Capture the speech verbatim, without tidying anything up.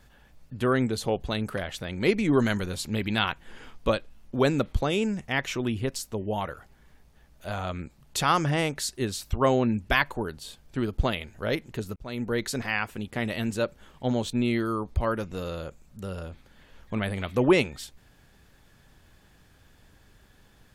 during this whole plane crash thing. Maybe you remember this, maybe not. But when the plane actually hits the water, um, Tom Hanks is thrown backwards through the plane, right? Because the plane breaks in half, and he kind of ends up almost near part of the, the, what am I thinking of? The wings.